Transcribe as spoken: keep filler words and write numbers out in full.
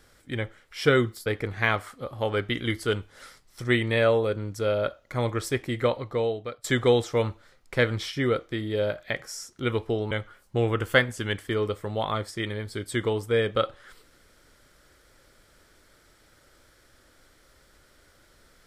you know, showed they can have at Hull. They beat Luton three nil, and uh, Kamil Grosicki got a goal, but two goals from Kevin Stewart, the uh, ex-Liverpool, you know, more of a defensive midfielder from what I've seen of him, so two goals there. But